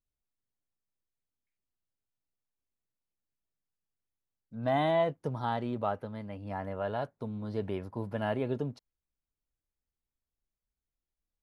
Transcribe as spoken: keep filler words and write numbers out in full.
मैं तुम्हारी बातों में नहीं आने वाला, तुम मुझे बेवकूफ बना रही, अगर तुम